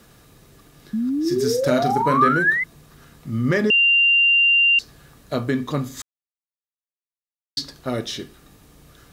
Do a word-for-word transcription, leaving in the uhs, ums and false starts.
Since the start of the pandemic, many have been confronted with hardship.